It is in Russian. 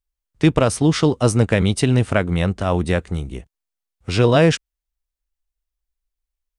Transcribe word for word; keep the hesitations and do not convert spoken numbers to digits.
Ты прослушал ознакомительный фрагмент аудиокниги. Желаешь